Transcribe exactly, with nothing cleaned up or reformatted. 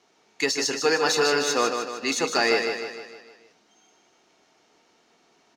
que se acercó demasiado al sol, le hizo caer.